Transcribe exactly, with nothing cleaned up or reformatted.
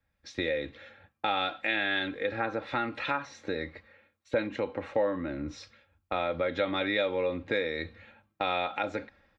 sixty-eight. Uh, and it has a fantastic central performance uh, by Gian Maria Volonté uh, as a